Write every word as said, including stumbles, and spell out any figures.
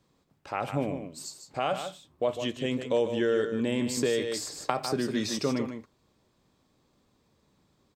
Pat Holmes. Pat, what did you think of your namesake's absolutely stunning